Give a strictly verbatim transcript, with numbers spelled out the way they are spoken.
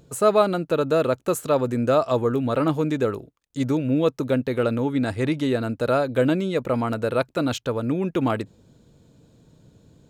ಪ್ರಸವಾನಂತರದ ರಕ್ತಸ್ರಾವದಿಂದ ಅವಳು ಮರಣಹೊಂದಿದಳು, ಇದು ಮೂವತ್ತು ಗಂಟೆಗಳ ನೋವಿನ ಹೆರಿಗೆಯ ನಂತರ ಗಣನೀಯ ಪ್ರಮಾಣದ ರಕ್ತ ನಷ್ಟವನ್ನು ಉಂಟುಮಾಡಿತು.